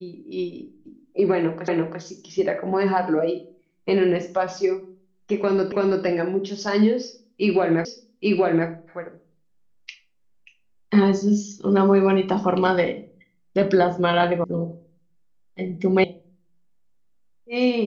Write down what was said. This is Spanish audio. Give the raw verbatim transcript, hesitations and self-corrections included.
y, y, y bueno, pues, bueno, pues sí quisiera como dejarlo ahí en un espacio que cuando, cuando tenga muchos años, igual me, igual me acuerdo. Ah, esa es una muy bonita forma de, de plasmar algo en tu mente. Sí,